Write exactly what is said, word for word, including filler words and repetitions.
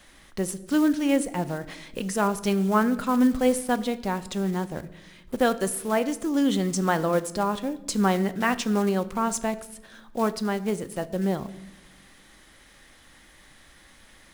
as fluently as ever, exhausting one commonplace subject after another, without the slightest allusion to my lord's daughter, to my matrimonial prospects, or to my visits at the mill.